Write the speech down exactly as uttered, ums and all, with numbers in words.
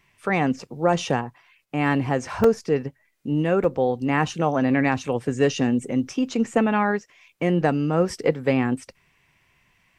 France, Russia, and has hosted notable national and international physicians in teaching seminars in the most advanced